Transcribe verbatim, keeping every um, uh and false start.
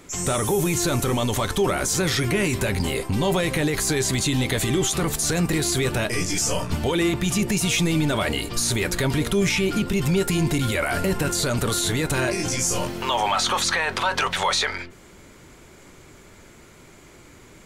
Торговый центр «Мануфактура» зажигает огни. Новая коллекция светильников и люстр в центре света «Эдисон». Более пяти тысяч наименований. Свет, комплектующие и предметы интерьера. Это центр света «Эдисон». Новомосковская, два дробь восемь.